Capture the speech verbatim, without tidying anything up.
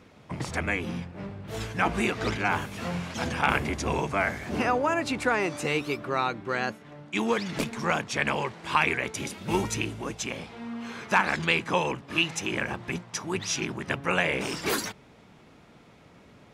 It's to me. Now be a good lad and hand it over. Yeah, why don't you try and take it, Grog Breath? You wouldn't begrudge an old pirate his booty, would you? That'd make old Pete here a bit twitchy with the blade.